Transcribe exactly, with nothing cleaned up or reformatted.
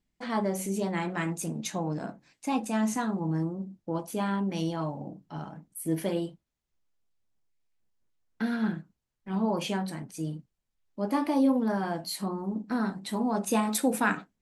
他的时间还蛮紧凑的，再加上我们国家没有呃直飞啊，然后我需要转机，我大概用了从啊从我家出发。